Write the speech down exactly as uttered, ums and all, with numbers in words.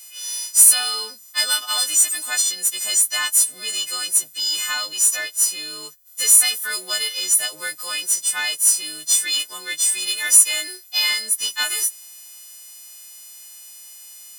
So I love all these different questions because that's really going to be how we start to decipher what it is that we're going to try to treat when we're treating our skin. And the other